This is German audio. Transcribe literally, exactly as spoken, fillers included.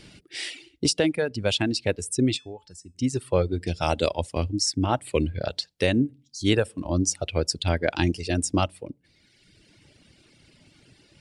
Ich denke, die Wahrscheinlichkeit ist ziemlich hoch, dass ihr diese Folge gerade auf eurem Smartphone hört. Denn jeder von uns hat heutzutage eigentlich ein Smartphone.